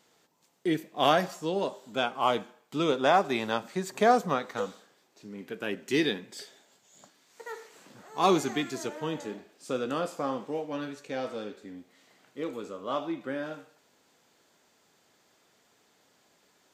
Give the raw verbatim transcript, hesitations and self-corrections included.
If I thought that I blew it loudly enough, his cows might come to me, but they didn't. I was a bit disappointed, so the nice farmer brought one of his cows over to me. It was a lovely brown